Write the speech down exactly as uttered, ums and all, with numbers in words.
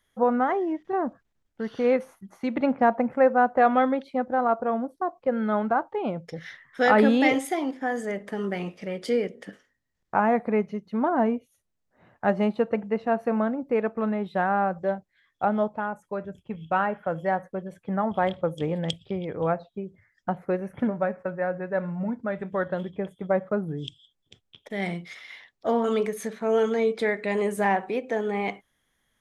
Vou na ida, porque se se brincar tem que levar até a marmitinha pra lá pra almoçar, porque não dá tempo. Foi o que eu Aí, pensei em fazer também, acredita? ai, acredite mais. A gente já tem que deixar a semana inteira planejada, anotar as coisas que vai fazer, as coisas que não vai fazer, né? Porque eu acho que as coisas que não vai fazer, às vezes, é muito mais importante do que as que vai fazer. É. Ô, amiga, você falando aí de organizar a vida, né?